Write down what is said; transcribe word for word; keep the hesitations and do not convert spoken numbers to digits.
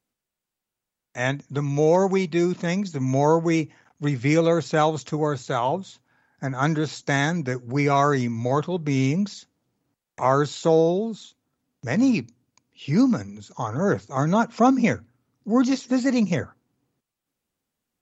And the more we do things, the more we reveal ourselves to ourselves and understand that we are immortal beings, our souls, many humans on earth are not from here. We're just visiting here.